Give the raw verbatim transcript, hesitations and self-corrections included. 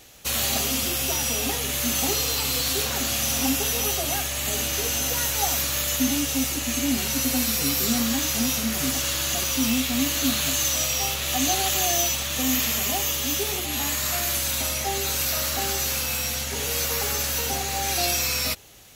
안녕하세요. 저는 주선의 이지은입니다.